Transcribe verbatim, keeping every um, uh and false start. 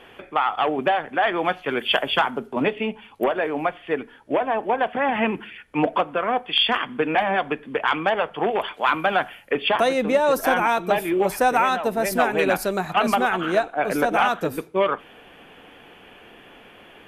يطلع او ده لا يمثل الشعب التونسي ولا يمثل ولا ولا فاهم مقدرات الشعب انها عماله تروح وعماله الشعب. طيب يا استاذ عاطف استاذ عاطف اسمعني لو سمحت اسمعني يا استاذ عاطف. الدكتور